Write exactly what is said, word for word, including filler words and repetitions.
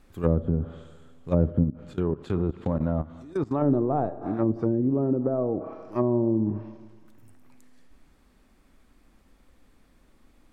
throughout your life and to, to this point now? You just learn a lot, you know what I'm saying? You learn about, um,